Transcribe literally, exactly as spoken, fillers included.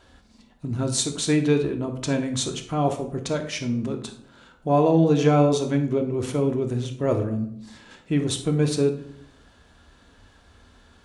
and had succeeded in obtaining such powerful protection that, while all the jails of England were filled with his brethren, he was permitted